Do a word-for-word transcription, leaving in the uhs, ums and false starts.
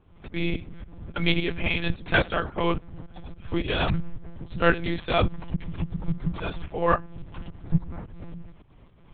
be immediate pain and to test our code. If we um, start a new sub, test four.